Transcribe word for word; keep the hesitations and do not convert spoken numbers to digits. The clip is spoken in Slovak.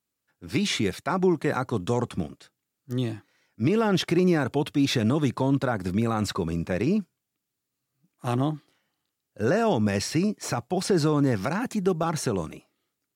Vyššie v tabuľke ako Dortmund. Nie. Milan Škriniar podpíše nový kontrakt v milánskom Interi. Áno. Leo Messi sa po sezóne vráti do Barcelony.